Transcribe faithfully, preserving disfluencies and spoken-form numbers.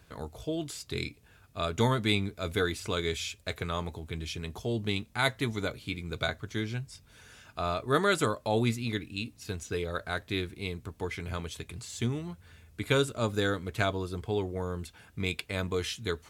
or cold state. Uh, dormant being a very sluggish economical condition, and cold being active without heating the back protrusions. Uh, remoras are always eager to eat since they are active in proportion to how much they consume. Because of their metabolism, polar worms make ambush their